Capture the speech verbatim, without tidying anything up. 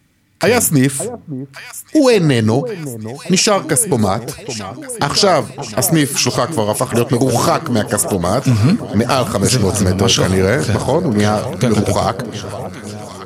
היה סניף, הוא איננו, נשאר כספומט, עכשיו הסניף שלך כבר הפך להיות מרוחק מהכספומט, מעל חמש מאות מטר כנראה, נכון? הוא נהיה מרוחק.